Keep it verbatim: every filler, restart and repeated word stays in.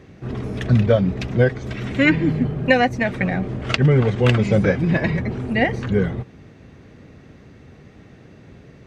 I'm done. Next. No, that's enough for now. Give me this one in the center. This? Yeah.